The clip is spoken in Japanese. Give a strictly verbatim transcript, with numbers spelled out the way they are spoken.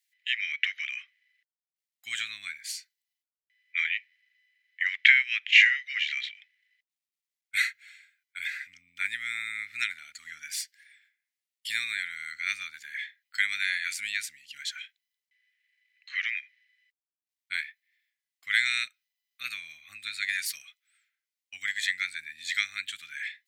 どこだ？工場の前です。何？予定はじゅうごじだぞ。何分不慣れな同業です。昨日の夜、金沢出て、車で休み休み行きました。車？はい。これが、あと半年先ですと、北陸新幹線でにじかんはんちょっとで